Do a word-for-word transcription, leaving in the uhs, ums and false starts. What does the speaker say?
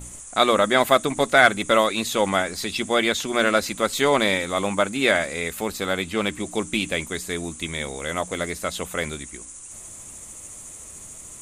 Allora, abbiamo fatto un po' tardi, però insomma, se ci puoi riassumere la situazione, la Lombardia è forse la regione più colpita in queste ultime ore, no? Quella che sta soffrendo di più.